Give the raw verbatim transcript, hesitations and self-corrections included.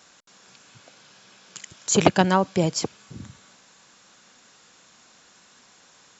телеканал пять